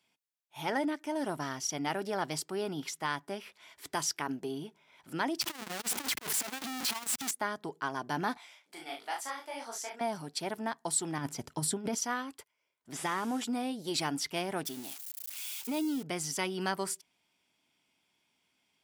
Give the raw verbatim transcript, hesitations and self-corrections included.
Helena Kellerová se narodila ve Spojených státech v Tuscumbii v maličkém městečku v severní části státu Alabama dne dvacátého sedmého června osmnáct set osmdesát v zámožné jižanské rodině. Není bez zajímavosti,